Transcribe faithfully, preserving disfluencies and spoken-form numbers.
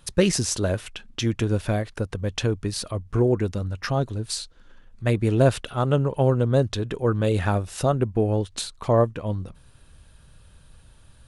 Space is left due to the fact that the metopes are broader than the triglyphs, may be left unornamented, or may have thunderbolts carved on them.